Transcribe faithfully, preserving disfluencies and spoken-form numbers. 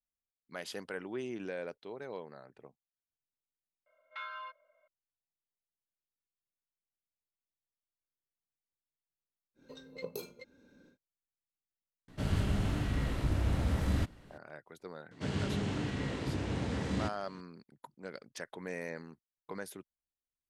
Ma è sempre lui il- l'attore o è un altro? Ah, eh, questo me, me l'ha sorpreso. Ma mm, co- cioè, come, come è strutturato?